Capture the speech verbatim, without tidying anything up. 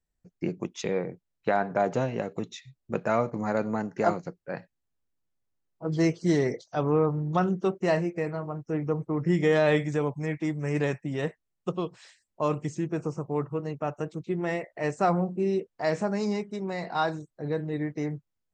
ये कुछ क्या अंदाजा या कुछ बताओ, तुम्हारा अनुमान क्या हो अब सकता है? अब देखिए, अब मन तो क्या ही कहना, मन तो एकदम टूट ही गया है कि जब अपनी टीम नहीं रहती है तो और किसी पे तो सपोर्ट हो नहीं पाता, क्योंकि मैं ऐसा हूं कि ऐसा नहीं है कि मैं आज अगर मेरी टीम